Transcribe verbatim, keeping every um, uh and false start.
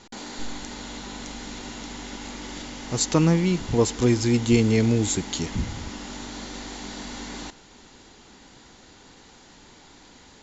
останови воспроизведение музыки